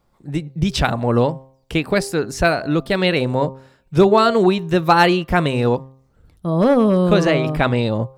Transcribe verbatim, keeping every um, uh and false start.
D- diciamolo, che questo sarà, lo chiameremo The One with the Vari Cameo. Oh. Cos'è il cameo?